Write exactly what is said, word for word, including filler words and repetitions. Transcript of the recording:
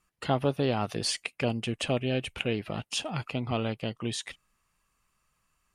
Cafodd ei addysg gan diwtoriaid preifat ac yng Ngholeg Eglwys Crist.